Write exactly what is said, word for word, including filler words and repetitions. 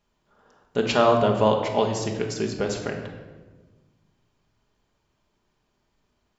The child divulged all his secrets to his best friend.